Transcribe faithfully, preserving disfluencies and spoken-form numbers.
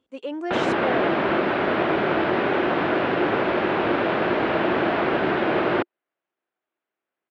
The English Sparrow.